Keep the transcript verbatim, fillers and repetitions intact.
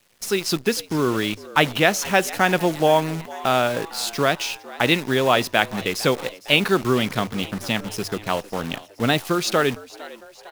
So this brewery, I guess, has kind of a long uh, stretch. I didn't realize back in the day. So Anchor Brewing Company from San Francisco, California. When I first started